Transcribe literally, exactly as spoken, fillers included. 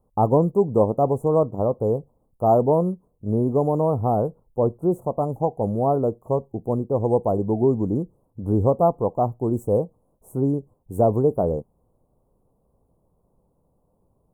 আগন্তুক দহটা বছৰত ভাৰতে কাৰ্বন নিৰ্গমনৰ হাৰ পঁয়ত্ৰিশ শতাংশ কমোৱাৰ লক্ষ্যত উপনীত হ'ব পাৰিবগৈ বুলি দৃঢ়তা প্ৰকাশ কৰিছে শ্ৰী জাভড়েকাৰে।